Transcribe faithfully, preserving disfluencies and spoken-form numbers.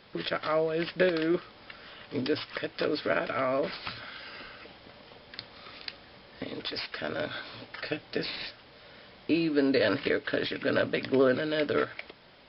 which I always do. You just cut those right off. And just kind of cut this even down here because you're going to be gluing another